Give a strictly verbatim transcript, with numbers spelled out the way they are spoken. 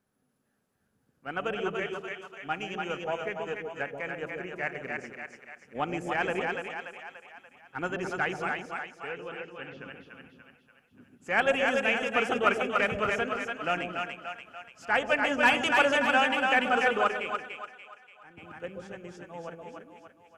Whenever you get money in your pocket, that can be of three categories. One is salary, another is stipend, third one is pension. Salary is ninety percent working, ten percent learning. Stipend is ninety percent learning, ten percent working. And pension is no working.